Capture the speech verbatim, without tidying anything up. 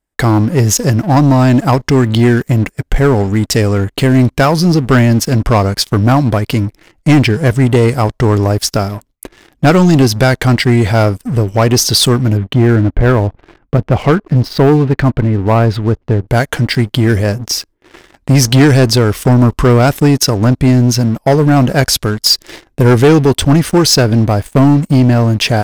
com is an online outdoor gear and apparel retailer carrying thousands of brands and products for mountain biking and your everyday outdoor lifestyle. Not only does Backcountry have the widest assortment of gear and apparel, but the heart and soul of the company lies with their Backcountry gearheads. These gearheads are former pro athletes, Olympians, and all-around experts that are available twenty-four seven by phone, email, and chat.